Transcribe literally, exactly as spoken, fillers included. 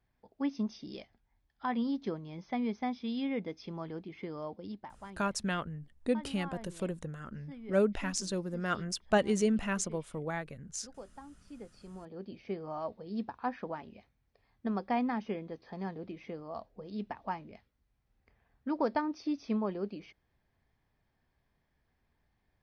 微型企业二零一九年三月三十一日的期末留抵税额为一百万元。Cott's Mountain, good camp at the foot of the mountain. Road passes over the mountains, but is impassable for wagons. 如果当期的期末留抵税额为一百二十万元，那么该纳税人的存量留抵税额为一百万元。如果当期期末留抵税